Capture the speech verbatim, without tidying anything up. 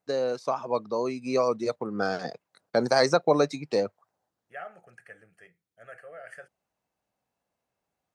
صاحبك ده يجي يقعد ياكل معاك، كانت عايزاك والله تيجي تاكل. يا عم كنت كلمتني، انا كواعي خالتي